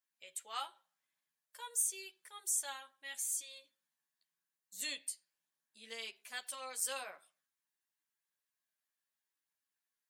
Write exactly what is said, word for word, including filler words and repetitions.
Et toi? Comme ci, comme ça, merci. Zut! Il est quatorze heures.